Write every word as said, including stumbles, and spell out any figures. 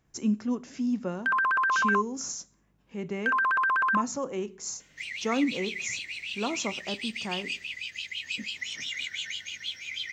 include fever, chills, headache, muscle aches, joint aches, loss of appetite,